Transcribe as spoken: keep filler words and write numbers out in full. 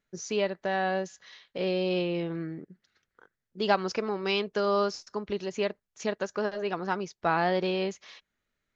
ciertas, em, digamos que momentos, cumplirle cier- ciertas cosas, digamos, a mis padres.